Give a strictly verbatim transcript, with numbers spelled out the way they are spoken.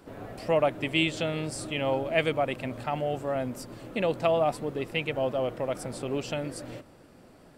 product divisions, you know, everybody can come over and, you know, tell us what they think about our products and solutions.